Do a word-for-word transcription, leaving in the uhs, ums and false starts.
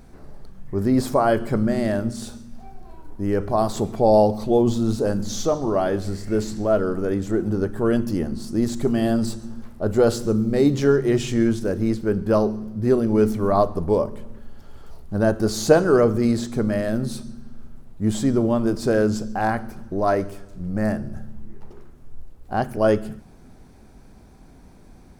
With these five commands, the Apostle Paul closes and summarizes this letter that he's written to the Corinthians. These commands address the major issues that he's been dealt, dealing with throughout the book. And at the center of these commands, you see the one that says, act like men. Act like